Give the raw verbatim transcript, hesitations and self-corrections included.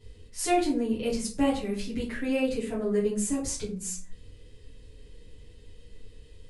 Certainly it is better if he be created from a living substance.